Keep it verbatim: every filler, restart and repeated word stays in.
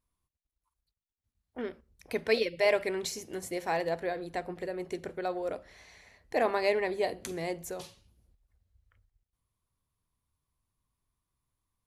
Mm. Che poi è vero che non, ci- non si deve fare della propria vita completamente il proprio lavoro, però magari una via di mezzo.